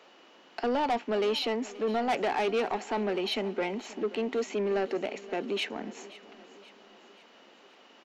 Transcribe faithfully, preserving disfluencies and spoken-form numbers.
A lot of Malaysians do not like the idea of some Malaysian brands looking too similar to the established ones.